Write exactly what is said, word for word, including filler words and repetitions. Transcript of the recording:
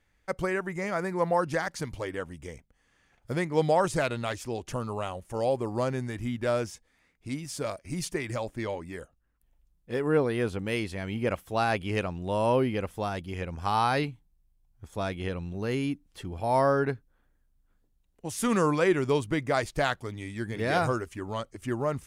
I played every game. I think Lamar Jackson played every game. I think Lamar's had a nice little turnaround for all the running that he does. He's uh, he stayed healthy all year. It really is amazing. I mean, you get a flag, you hit him low. You get a flag, you hit him high. A flag, you hit him late, too hard. Well, sooner or later, those big guys tackling you, you're going to yeah. get hurt if you run if you run